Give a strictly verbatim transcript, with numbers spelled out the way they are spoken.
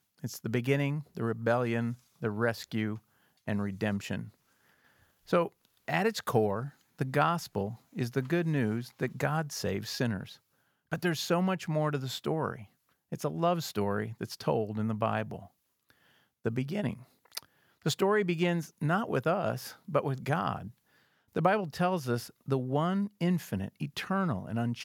It's the beginning, the rebellion, the rescue, and redemption. So, at its core, the gospel is the good news that God saves sinners. But there's so much more to the story. It's a love story that's told in the Bible. The beginning. The story begins not with us, but with God. The Bible tells us the one infinite, eternal, and unchanging